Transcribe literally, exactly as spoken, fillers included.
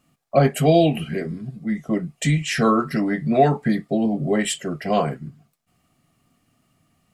I told him we could teach her to ignore people who waste her time.